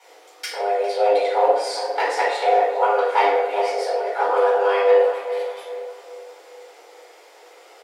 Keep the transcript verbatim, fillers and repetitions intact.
These Wendy Talks, that's actually one of my favourite pieces that we've got on at the moment.